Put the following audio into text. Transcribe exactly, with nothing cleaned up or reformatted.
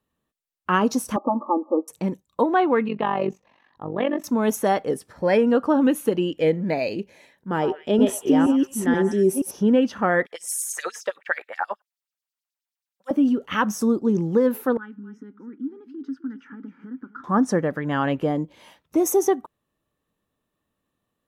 I just tapped on concerts, and oh my word, you guys, Alanis Morissette is playing Oklahoma City in May. My oh, angsty yeah. nineties teenage heart is so stoked right now. Whether you absolutely live for live music, or even if you just want to try to hit up a concert every now and again, this is a